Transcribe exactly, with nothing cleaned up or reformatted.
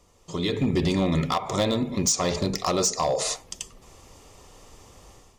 kontrollierten Bedingungen abbrennen und zeichnet alles auf.